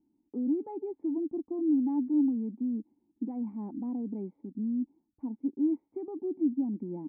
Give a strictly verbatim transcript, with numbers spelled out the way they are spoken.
ओरैबायदि सुबुंफोरखौ नुना गोमोयो दि जायहा बारायब्राय सुदनि फारसे एसेबो गुदि गियान गैया।